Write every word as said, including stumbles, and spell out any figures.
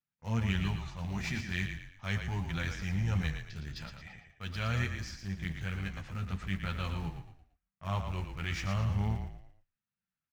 और ये लोग खामोशी से हाइपोग्लाइसीमिया में चले जाते हैं। बजाय इससे कि घर में अफरा तफरी पैदा हो, आप लोग परेशान हो